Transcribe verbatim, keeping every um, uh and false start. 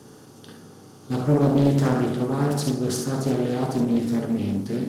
La probabilità di trovarsi due stati alleati militarmente